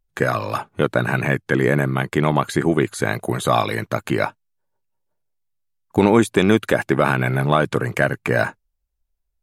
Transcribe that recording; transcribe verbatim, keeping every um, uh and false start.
kaikkealla, joten hän heitteli enemmänkin omaksi huvikseen kuin saaliin takia. Kun uistin nytkähti vähän ennen laiturin kärkeä,